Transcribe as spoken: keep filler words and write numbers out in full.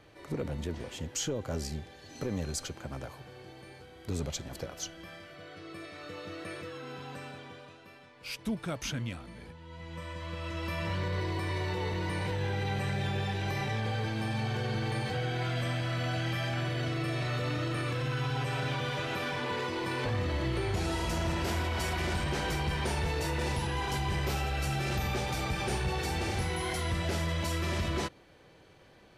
które będzie właśnie przy okazji premiery Skrzypka na dachu. Do zobaczenia w teatrze. Sztuka przemiany.